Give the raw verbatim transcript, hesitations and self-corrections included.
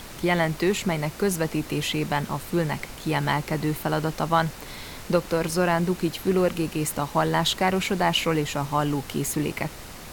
jelentős, melynek közvetítésében a fülnek kiemelkedő feladata van. doktor Zorán Dukics fülorgégészt a halláskárosodásról és a hallókészülékek